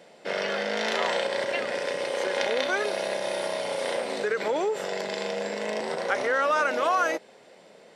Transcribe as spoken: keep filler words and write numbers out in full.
Did it move? I hear a lot of noise.